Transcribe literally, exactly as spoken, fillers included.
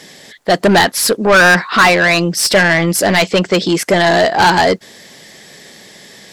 that the Mets were hiring Stearns, and I think that he's going to uh,